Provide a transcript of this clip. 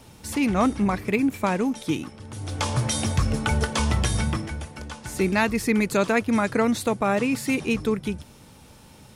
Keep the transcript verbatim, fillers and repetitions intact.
Σύνον Μαχρήν Φαρούκι. Συνάντηση Μητσοτάκη Μακρόν στο Παρίσι. Η τουρκική